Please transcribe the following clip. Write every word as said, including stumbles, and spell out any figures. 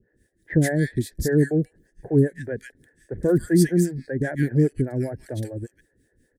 trash. It's terrible. Quit. But the first season, they got me hooked, and I watched all of it.